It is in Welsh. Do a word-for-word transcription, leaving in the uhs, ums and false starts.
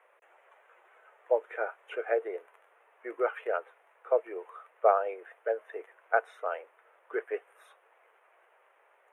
Vodka Trefhedyn, Bywgrachiad, Cofiwch, Baedd, Benthyg, Adsain, Griffiths.